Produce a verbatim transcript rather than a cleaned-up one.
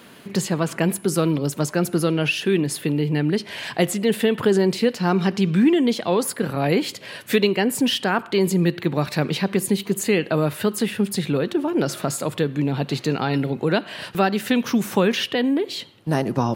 Das ist ja was ganz Besonderes, was ganz besonders Schönes, finde ich nämlich. Als Sie den Film präsentiert haben, hat die Bühne nicht ausgereicht für den ganzen Stab, den Sie mitgebracht haben. Ich habe jetzt nicht gezählt, aber vierzig, fünfzig Leute waren das fast auf der Bühne, hatte ich den Eindruck, oder? War die Filmcrew vollständig? Nein, überhaupt